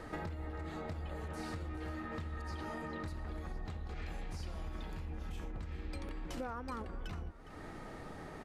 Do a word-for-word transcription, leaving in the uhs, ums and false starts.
Bro, I'm out.